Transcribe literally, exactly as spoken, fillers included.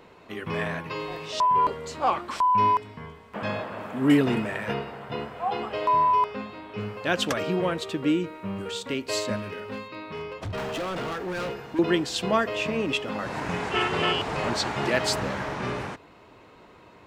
You're mad. Shit. Oh, really mad. Oh my. That's why he wants to be your state senator. John Hartwell will bring smart change to Hartford once he gets there.